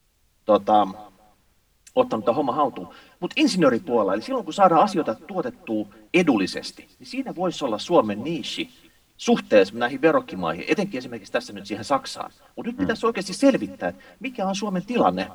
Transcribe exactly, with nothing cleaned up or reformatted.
tota, ottanut tämän homma haltuun. Mutta insinööripuolella, eli silloin kun saadaan asioita tuotettua edullisesti, niin siinä voisi olla Suomen niishi suhteessa näihin verokkimaihin, etenkin esimerkiksi tässä nyt siihen Saksaan. Mutta nyt pitäisi oikeasti selvittää, että mikä on Suomen tilanne